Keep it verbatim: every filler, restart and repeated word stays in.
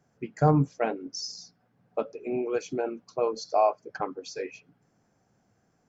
become friends, but the Englishman closed off the conversation.